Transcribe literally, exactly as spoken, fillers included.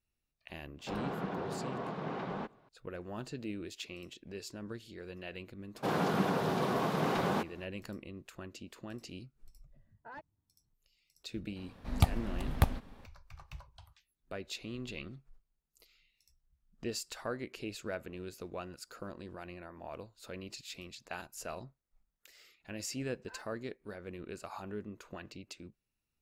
and G for pulsing. So what I want to do is change this number here, the net income in twenty twenty, the net income in twenty twenty to be ten million by changing this target case revenue is the one that's currently running in our model. So I need to change that cell. And I see that the target revenue is one hundred twenty-two